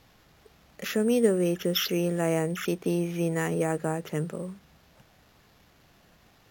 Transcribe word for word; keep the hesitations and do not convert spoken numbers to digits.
Show me the way to Sri Layan Sithi Vinayagar Temple.